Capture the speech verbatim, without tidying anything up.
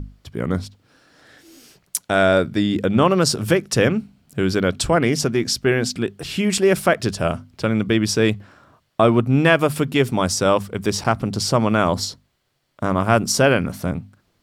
to be honest. Uh, the anonymous victim, who was in her twenties, said the experience li- hugely affected her, telling the B B C, "I would never forgive myself if this happened to someone else, and I hadn't said anything."